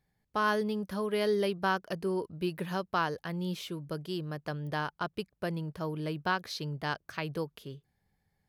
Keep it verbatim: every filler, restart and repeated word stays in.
ꯄꯥꯜ ꯅꯤꯡꯊꯧꯔꯦꯜ ꯂꯩꯕꯥꯛ ꯑꯗꯨ ꯕꯤꯒ꯭ꯔꯍꯄꯥꯜ ꯑꯅꯤ ꯁꯨꯕꯒꯤ ꯃꯇꯝꯗ ꯑꯄꯤꯛꯄ ꯅꯤꯡꯊꯧ ꯂꯩꯕꯥꯛꯁꯤꯡꯗ ꯈꯥꯏꯗꯣꯛꯈꯤ꯫